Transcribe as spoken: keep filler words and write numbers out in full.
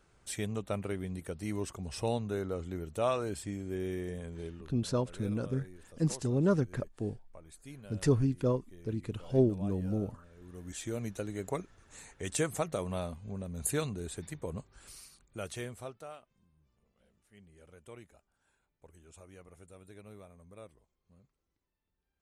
siendo tan reivindicativos como son de las libertades y de, de himself to another and still another cupful until he felt that he could hold no more. Eurovisión y tal y que cual. Eché en falta una, una mención de ese tipo, ¿no? La eché en falta, en fin, y es retórica, porque yo sabía perfectamente que no iban a nombrarlo, ¿no?